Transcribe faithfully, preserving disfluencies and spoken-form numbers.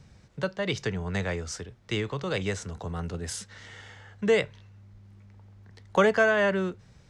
だったり人にお願いをするっていうことがイエスのコマンドです。で、これからやる